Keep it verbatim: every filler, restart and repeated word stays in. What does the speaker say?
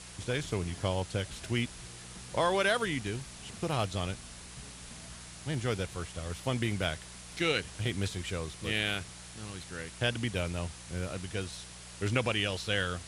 So when you call, text, tweet, or whatever you do, just put odds on it. I enjoyed that first hour. It's fun being back. Good. I hate missing shows. But yeah, not always great. Had to be done, though, uh, because there's nobody else there.